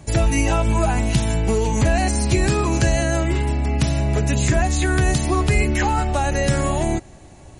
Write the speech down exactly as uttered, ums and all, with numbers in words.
From the upright will rescue them, but the treacherous will be caught by their own